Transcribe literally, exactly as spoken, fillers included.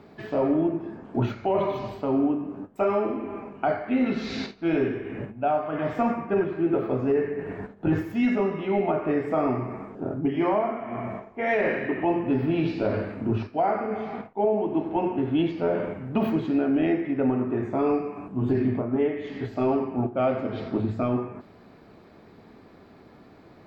saúde, os postos de saúde, são aqueles que, da avaliação que temos vindo a fazer, precisam de uma atenção melhor, quer do ponto de vista dos quadros, como do ponto de vista do funcionamento e da manutenção dos equipamentos que são colocados à disposição